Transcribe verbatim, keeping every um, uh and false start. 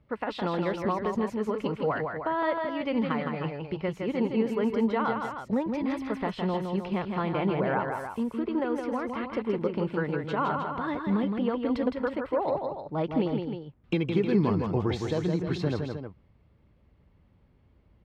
professional your small business was looking for, but you didn't hire me because you didn't use LinkedIn Jobs. LinkedIn has professionals you can't find anywhere else, including those who aren't actively looking for a new job, but might be open to the perfect role, like me. In a given month, over seventy percent of